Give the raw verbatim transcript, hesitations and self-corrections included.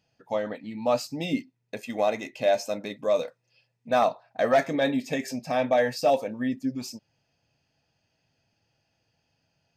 requirement you must meet if you want to get cast on Big Brother. Now, I recommend you take some time by yourself and read through this